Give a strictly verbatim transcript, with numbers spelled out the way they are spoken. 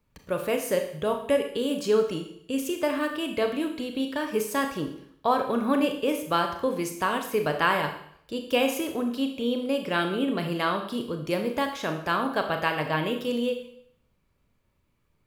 professor doctor A ज्योति इसी तरह के डब्ल्यू टी पी का हिस्सा थीं और उन्होंने इस बात को विस्तार से बताया कि कैसे उनकी टीम ने ग्रामीण महिलाओं की उद्यमिता क्षमताओं का पता लगाने के लिए